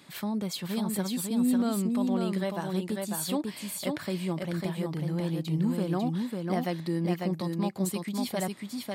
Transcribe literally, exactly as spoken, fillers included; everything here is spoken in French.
afin d'assurer un service minimum pendant les grèves à répétition prévues en pleine période de Noël et du Nouvel An. La vague de mécontentement consécutif à la